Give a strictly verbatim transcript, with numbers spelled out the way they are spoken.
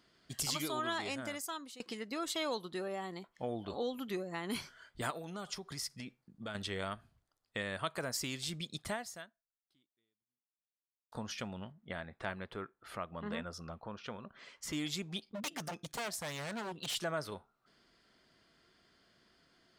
İtici ama sonra diye, enteresan ha. bir şekilde diyor şey oldu diyor yani. Oldu. Oldu diyor yani. Ya onlar çok riskli bence ya. Ee, hakikaten seyirci bir itersen konuşacağım onu. Yani Terminator fragmanında Hı-hı. en azından konuşacağım onu. Seyirci bir, bir gıdım itersen yani o işlemez o.